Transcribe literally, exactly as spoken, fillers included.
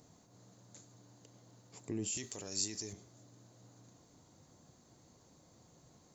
включи паразиты